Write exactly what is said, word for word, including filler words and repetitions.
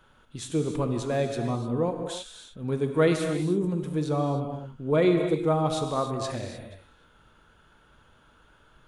He stood upon his legs among the rocks, and with a graceful movement of his arm, waved the grass above his head.